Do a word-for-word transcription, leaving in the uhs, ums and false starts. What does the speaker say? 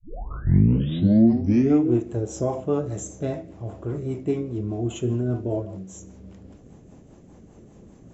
Deal with the softer aspect of creating emotional bonds.